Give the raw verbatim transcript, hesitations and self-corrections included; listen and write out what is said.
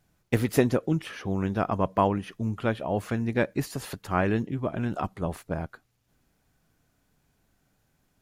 Effizienter und schonender, aber baulich ungleich aufwendiger ist das Verteilen über einen Ablaufberg.